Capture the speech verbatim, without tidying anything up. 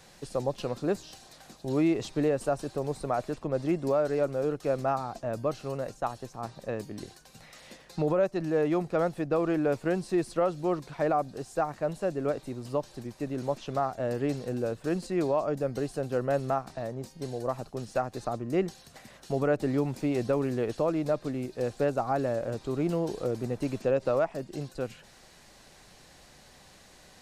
لسه الماتش ما خلصش، واشبيليه الساعه ستة وثلاثين مع اتلتيكو مدريد، وريال مايوركا مع برشلونه الساعه تسعة بالليل. مباريات اليوم كمان في الدوري الفرنسي، ستراسبورغ هيلعب الساعه خمسة دلوقتي بالظبط بيبتدي الماتش مع رين الفرنسي، وايضا باريس سان جيرمان مع نيس، دي مباراه هتكون الساعه تسعة بالليل. مباريات اليوم في الدوري الايطالي، نابولي فاز على تورينو بنتيجه ثلاثة واحد، انتر